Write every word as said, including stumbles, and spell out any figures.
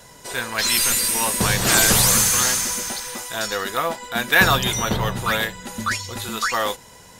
in my defense as well as my attack or strength. And there we go. And then I'll use my sword play, which is a spiral